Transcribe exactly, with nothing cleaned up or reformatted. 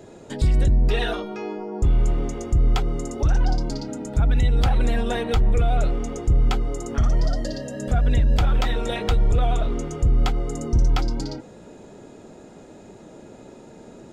She's the deal. What? Popping it, popping it like a glove. Huh? Popping it, popping it like a glove.